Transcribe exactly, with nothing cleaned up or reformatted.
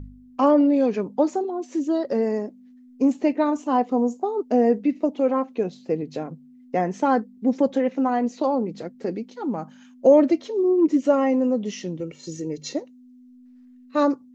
Anlıyorum. O zaman size, eee, Instagram sayfamızdan, eee, bir fotoğraf göstereceğim. Yani sad bu fotoğrafın aynısı olmayacak tabii ki ama oradaki mum dizaynını düşündüm sizin için. Hem